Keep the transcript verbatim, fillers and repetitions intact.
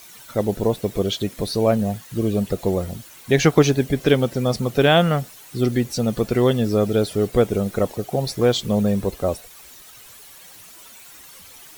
або просто перешліть посилання друзям та колегам. Якщо хочете підтримати нас матеріально, зробіть це на Patreon за адресою patreon крапка com слеш ноунеймподкаст.